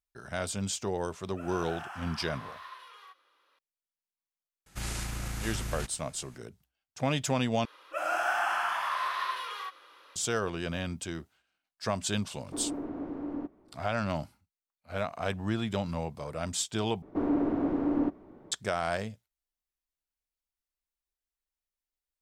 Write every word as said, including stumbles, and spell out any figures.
has in store for the world in general. Here's the part that's not so good. twenty twenty-one necessarily an end to Trump's influence. I don't know. I, don't, I really don't know about it. I'm still a guy